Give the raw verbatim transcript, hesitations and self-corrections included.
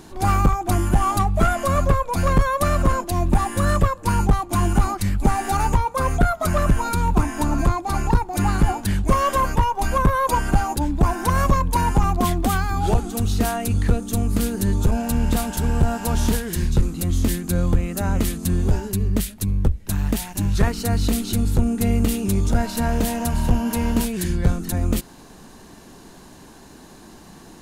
我种下一颗种子，种长出了果实。今天是个伟大日子，摘下星星送给你，拽下月亮送给你，让太阳。